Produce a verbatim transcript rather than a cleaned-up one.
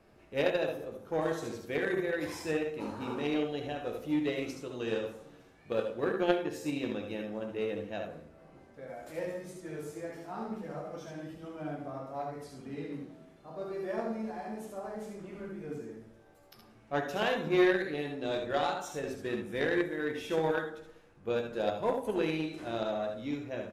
Ed, of course, is very, very sick, and he may only have a few days to live, but we're going to see him again one day in heaven. Der Ed ist ja sehr krank, er hat wahrscheinlich nur mehr ein paar Tage zu leben, aber wir werden ihn eines Tages im Himmel wiedersehen. Our time here in uh, Graz has been very, very short, but uh, hopefully uh, you have